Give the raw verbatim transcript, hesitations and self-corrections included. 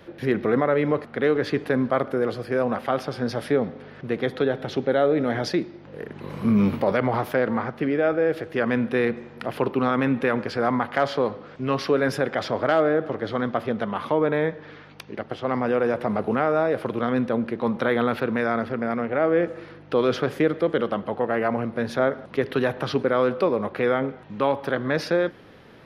Es decir, el problema ahora mismo es que creo que existe en parte de la sociedad una falsa sensación de que esto ya está superado y no es así. Eh, podemos hacer más actividades, efectivamente, afortunadamente, aunque se dan más casos, no suelen ser casos graves porque son en pacientes más jóvenes y las personas mayores ya están vacunadas y afortunadamente, aunque contraigan la enfermedad, la enfermedad no es grave. Todo eso es cierto, pero tampoco caigamos en pensar que esto ya está superado del todo. Nos quedan dos, tres meses.